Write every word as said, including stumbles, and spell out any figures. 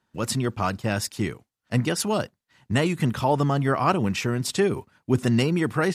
what's in your podcast queue. And guess what? Now you can call them on your auto insurance too with the Name Your Price